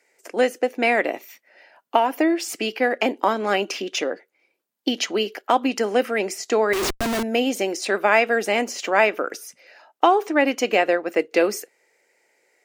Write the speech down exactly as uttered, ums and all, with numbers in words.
Elizabeth Meredith, author, speaker, and online teacher. Each week, I'll be delivering stories from amazing survivors and strivers, all threaded together with a dose